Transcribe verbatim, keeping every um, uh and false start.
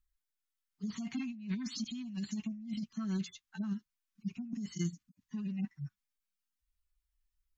Osaka University and Osaka Music College are the campuses of Toyonaka.